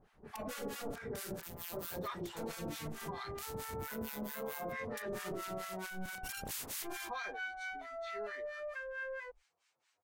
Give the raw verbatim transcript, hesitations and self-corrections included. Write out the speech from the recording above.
Cottage interior.